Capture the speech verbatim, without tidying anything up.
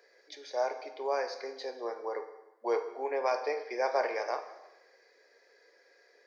Zerbitzu zaharkitua eskaintzen duen webgune batek fidagarria da?